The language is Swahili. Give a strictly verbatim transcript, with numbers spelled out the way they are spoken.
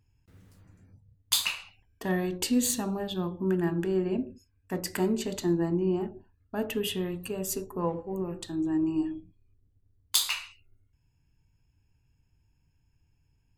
Tarehe tisa mwezi wa kumi na mbili katika nchi ya Tanzania watu husherehekea siku ya uhuru wa Tanzania.